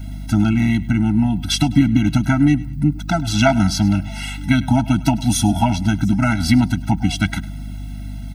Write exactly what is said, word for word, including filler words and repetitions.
Та, нали, примерно, що пия бири? Той казва, ми, така, жаден съм, нали. Когато е топло се охожда, като добре, зимата какво пиеш? Така.